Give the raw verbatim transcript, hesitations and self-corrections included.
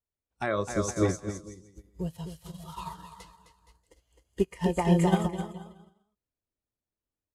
I also sleep with a full heart because I know